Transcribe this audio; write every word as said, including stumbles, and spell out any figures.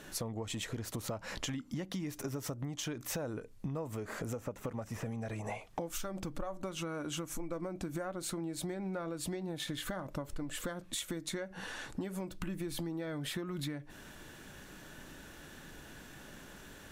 chcą głosić Chrystusa. Czyli jaki jest zasadniczy cel nowych zasad formacji seminaryjnej? Owszem, to prawda, że, że fundamenty wiary są niezmienne, ale zmienia się świat, a w tym świat, świecie niewątpliwie zmieniają się ludzie.